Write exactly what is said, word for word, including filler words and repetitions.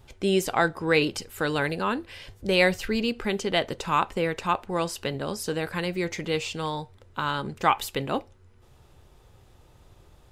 These are great for learning on. They are three D printed at the top. They are top whirl spindles, so they're kind of your traditional um, drop spindle.